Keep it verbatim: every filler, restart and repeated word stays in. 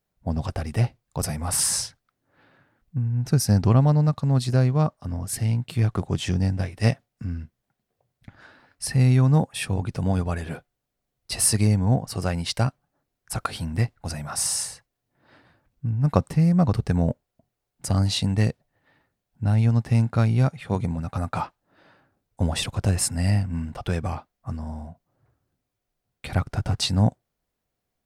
物語でございます。うん、そうですね。ドラマの中の時代はあのせんきゅうひゃくごじゅうねんだいで、うん、西洋の将棋とも呼ばれるチェスゲームを素材にした作品でございます。なんかテーマがとても斬新で、内容の展開や表現もなかなか面白かったですね。うん、例えば、あの、キャラクターたちの